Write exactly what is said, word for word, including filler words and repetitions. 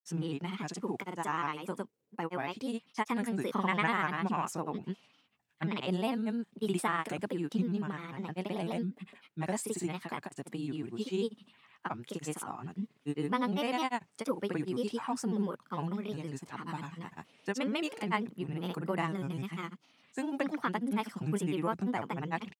สมีนะคะจะถูกกระจายส่งไปไว้ที่ชั้นหนังสือของหน้าเหมาะสมอันไหนเป็นเล่มลิซ่าก็ไปอยู่ที่นิมานอันไหนเป็นเล่มแมกกาซีนนะคะก็จะไปอยู่ที่เก็บเอกสารหรือบางเล่มจะถูกไปอยู่ที่ห้องสมุดของโรงเรียนหรือสถาบันนะคะจะไม่ไม่มีการอยู่ในโกดังเลยนะคะซึ่งเป็นความตั้งใจของคุณสิริโรจน์ตั้งแต่วันแรก